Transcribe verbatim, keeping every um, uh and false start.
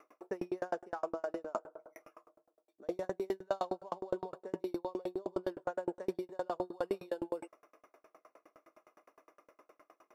سيئات أعمالنا من يهده الله فهو المهتدي ومن يضلل فلن تجد له وليا مرشدا